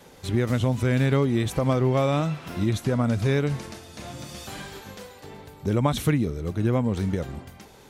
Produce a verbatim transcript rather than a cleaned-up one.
Es viernes once de enero y esta madrugada y este amanecer de lo más frío de lo que llevamos de invierno.